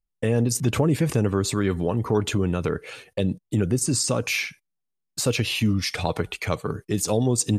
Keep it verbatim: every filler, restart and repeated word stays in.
And it's the twenty-fifth anniversary of One Chord to Another. And, you know, this is such, such a huge topic to cover. It's almost, in,